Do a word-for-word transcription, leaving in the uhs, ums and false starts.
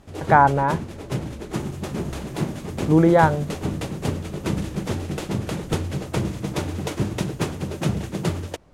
อาการนะรู้หรือยัง